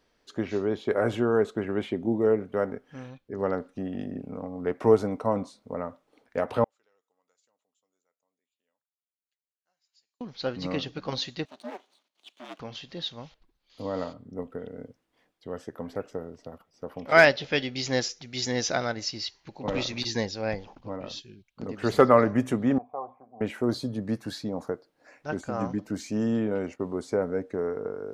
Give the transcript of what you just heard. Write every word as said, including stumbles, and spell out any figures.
Est-ce que je vais chez Azure? Est-ce que je vais chez Google? Tu vois, des- Mhm. Et voilà, qui, non, les pros and cons, voilà. Et après, Cool. Ça veut dire que je on- peux consulter, consulter souvent. voilà, donc, euh, tu vois, c'est comme ça que ça, ça, ça fonctionne. Ouais, tu fais du business, du business analysis, beaucoup plus du Voilà, business, ouais, beaucoup voilà. plus euh, côté Donc, je fais ça business. dans le B deux B, mais je fais aussi du B deux C, en fait. Je fais aussi du D'accord. B deux C, euh, je peux bosser avec euh,